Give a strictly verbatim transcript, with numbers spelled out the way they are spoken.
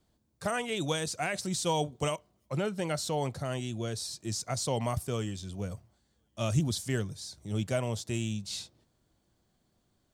Kanye West, I actually saw, but another thing I saw in Kanye West is I saw my failures as well. Uh, he was fearless. You know, he got on stage.